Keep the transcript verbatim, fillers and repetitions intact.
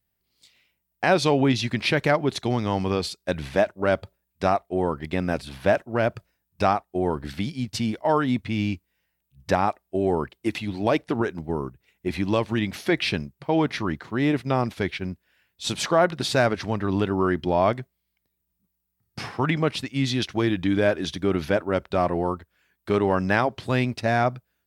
As always, you can check out what's going on with us at vet rep dot org. Again, that's vet rep dot org, V E T R E P dot org. If you like the written word, if you love reading fiction, poetry, creative nonfiction, subscribe to the Savage Wonder Literary Blog. Pretty much the easiest way to do that is to go to vet rep dot org, go to our Now Playing tab,